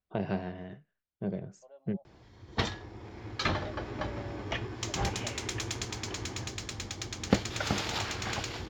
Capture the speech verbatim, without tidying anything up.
はいはいはいはい。わかります。うん。それも、ね、